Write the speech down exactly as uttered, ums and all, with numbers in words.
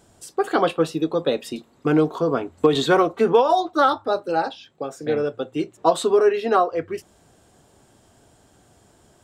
Vai ficar mais parecida com a Pepsi, mas não correu bem. Depois eles tiveram que voltar para trás, com a senhora da Patite, ao sabor original. É por isso